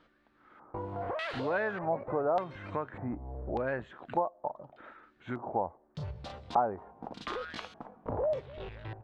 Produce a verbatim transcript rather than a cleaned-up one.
Ouais, montre là, je crois que si. Ouais, je crois. Je crois. Allez.